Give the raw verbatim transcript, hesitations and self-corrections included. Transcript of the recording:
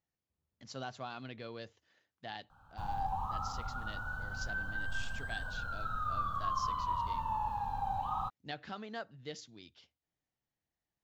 And so that's why I'm going to go with that uh, that six-minute or seven-minute stretch of, of that Sixers game. Now, coming up this week,